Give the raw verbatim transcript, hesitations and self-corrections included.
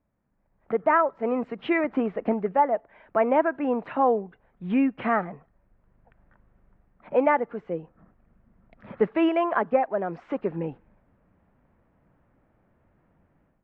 The doubts and insecurities that can develop by never being told you can. Inadequacy. The feeling I get when I'm sick of me.